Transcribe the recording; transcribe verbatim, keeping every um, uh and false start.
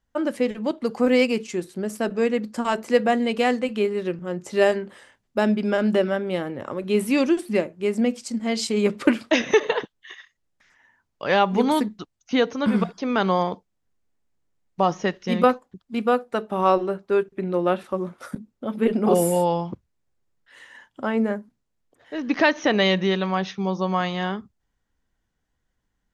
da feribotla Kore'ye geçiyorsun. Mesela böyle bir tatile benle gel de gelirim. Hani tren ben bilmem demem yani. Ama geziyoruz ya. Gezmek için her şeyi yaparım. Ya Yoksa bunu fiyatına bir bakayım ben o bir bahsettiğin. bak bir bak da pahalı. Dört bin dolar falan. Haberin olsun. Oo. Aynen. Biz birkaç seneye diyelim aşkım o zaman ya.